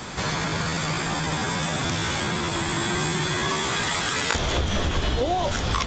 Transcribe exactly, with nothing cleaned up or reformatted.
오!